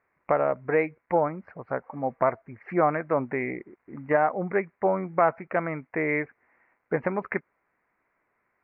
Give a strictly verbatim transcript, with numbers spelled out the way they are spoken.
para breakpoints, o sea, como particiones donde ya un breakpoint básicamente es, pensemos que